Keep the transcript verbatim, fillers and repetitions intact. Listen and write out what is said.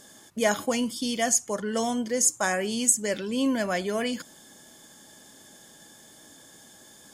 Viajó en giras por Londres, París, Berlín, Nueva York y